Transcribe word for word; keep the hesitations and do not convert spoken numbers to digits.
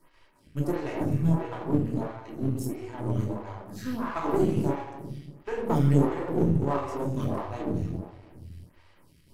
มันจะแหลมมากเราพูดถึงถึงสี่ห้าร้อยของเราเอาด้วยครับเรื่องความเร็วไม่ต้องพูดเพราะว่าเราสอนได้อยู่แล้ว